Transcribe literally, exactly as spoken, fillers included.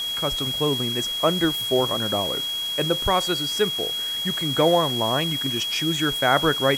custom clothing is under four hundred dollars. And the process is simple. You can go online, you can just choose your fabric right